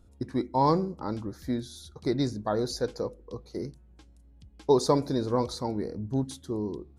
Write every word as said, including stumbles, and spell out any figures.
it will on and refuse. Okay, this is the BIOS setup. Okay. Oh, something is wrong somewhere. Boot to